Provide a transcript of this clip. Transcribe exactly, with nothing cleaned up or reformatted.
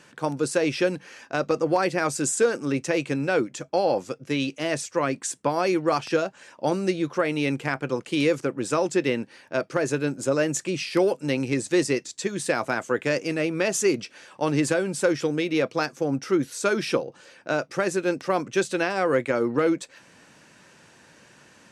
conversation, uh, but the White House has certainly taken note of the airstrikes by Russia on the Ukrainian capital, Kyiv, that resulted in uh, President Zelensky shortening his visit to South Africa. In a message on his own social media platform, Truth Social, uh, President Trump just an hour ago wrote,